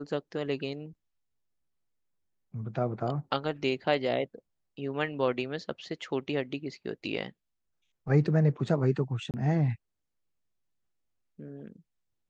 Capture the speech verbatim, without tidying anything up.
सकते हो, लेकिन बताओ बताओ। अगर देखा जाए तो ह्यूमन बॉडी में सबसे छोटी हड्डी किसकी होती है? वही तो मैंने पूछा, वही तो क्वेश्चन है। हम्म,